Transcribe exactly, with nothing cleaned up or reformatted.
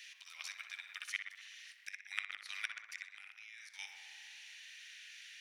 pues vas a meter un perfil de una persona que tiene más riesgo.